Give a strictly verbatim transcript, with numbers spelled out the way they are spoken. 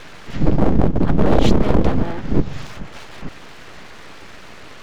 Обычное ТВ.